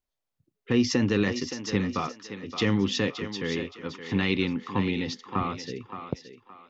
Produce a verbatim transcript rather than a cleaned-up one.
Please send a letter to Tim Buck, General Secretary of Canadian Communist Party.